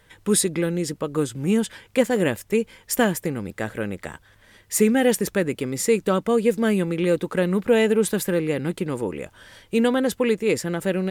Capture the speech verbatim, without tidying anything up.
που συγκλονίζει παγκοσμίως και θα γραφτεί στα αστυνομικά χρονικά. Σήμερα στις πέντε και μισή το απόγευμα η ομιλία του Ουκρανού Προέδρου στο Αυστραλιανό Κοινοβούλιο. Οι Ηνωμένες Πολιτείες αναφέρουν